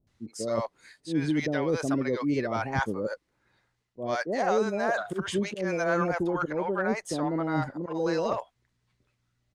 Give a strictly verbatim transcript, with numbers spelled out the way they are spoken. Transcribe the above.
So as soon as we get done with this, I'm gonna go eat about half of it. But yeah, other than that, first weekend that I don't have to work an overnight, so I'm gonna I'm gonna lay low.